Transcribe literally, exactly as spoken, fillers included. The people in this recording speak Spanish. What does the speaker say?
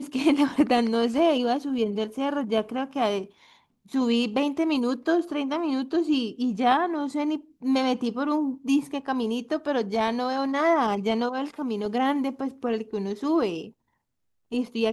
Es que la verdad no sé, iba subiendo el cerro, ya creo que eh, subí veinte minutos, treinta minutos y, y ya no sé, ni me metí por un disque caminito, pero ya no veo nada, ya no veo el camino grande pues por el que uno sube. Y estoy